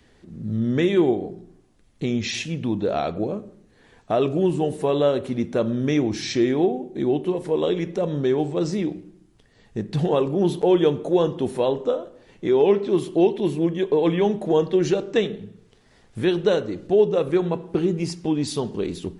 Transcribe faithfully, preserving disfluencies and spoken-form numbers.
meio enchido de água. Alguns vão falar que ele está meio cheio e outros vão falar que ele está meio vazio. Então, alguns olham quanto falta e outros, outros olham quanto já tem. Verdade, pode haver uma predisposição para isso.